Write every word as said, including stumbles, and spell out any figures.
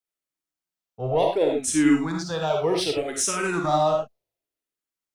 Well, welcome to Wednesday Night Worship. I'm excited about